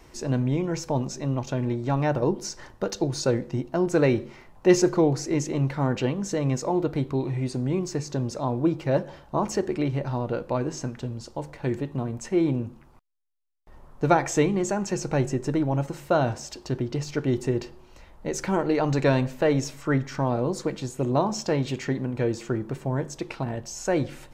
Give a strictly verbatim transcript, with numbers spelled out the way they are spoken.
an immune response in not only young adults, but also the elderly. This, of course, is encouraging, seeing as older people whose immune systems are weaker are typically hit harder by the symptoms of COVID nineteen. The vaccine is anticipated to be one of the first to be distributed. It's currently undergoing phase three trials, which is the last stage a treatment goes through before it's declared safe.